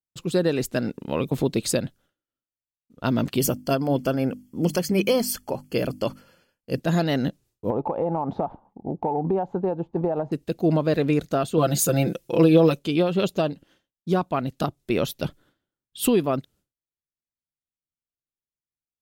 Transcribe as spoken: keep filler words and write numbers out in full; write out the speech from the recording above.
joskus edellisten, oliko futiksen M M-kisat tai muuta, niin muistaakseni Esko kertoi, että hänen, oliko enonsa Kolumbiassa tietysti vielä sitten kuuma veri virtaa suonissa, niin oli jollekin jostain Japani-tappiosta suivan